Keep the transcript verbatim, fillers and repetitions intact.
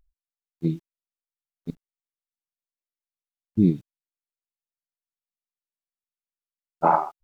음. 음. 음. 아.